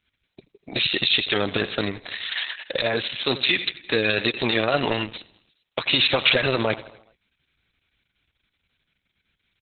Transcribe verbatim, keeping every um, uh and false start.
Ich, ich schicke dir mal ein Bild von ihm. Er ist so ein Typ, der lebt in Iran und okay, ich glaube, ich werde mal